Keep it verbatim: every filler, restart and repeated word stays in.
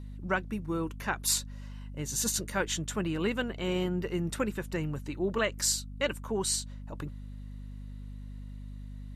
Rugby World Cups as assistant coach in twenty eleven and in twenty fifteen with the All Blacks, and of course helping